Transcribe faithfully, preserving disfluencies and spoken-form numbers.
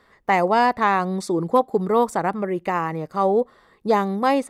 แต่ว่าทางศูนย์ควบคุมโรคสหรัฐอเมริกาเนี่ยเขายังไม่